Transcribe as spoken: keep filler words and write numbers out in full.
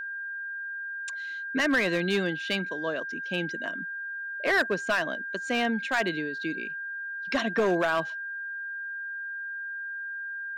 Memory of their new and shameful loyalty came to them. Eric was silent, but Sam tried to do his duty. You gotta go, Ralph.